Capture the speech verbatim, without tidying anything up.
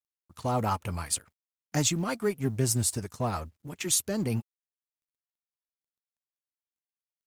Cloud Optimizer. As you migrate your business to the cloud, what you're spending